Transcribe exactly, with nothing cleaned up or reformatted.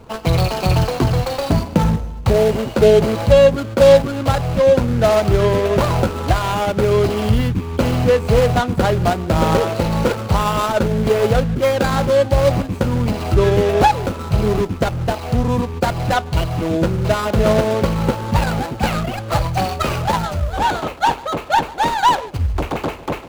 꼬불꼬불꼬불꼬불 맛 좋은 라면, 라면이 있기에 세상 살맛나. 하루에 열 개라도 먹을 수 있어. 후루룩 답답 후루룩 답답 맛 좋은 라면.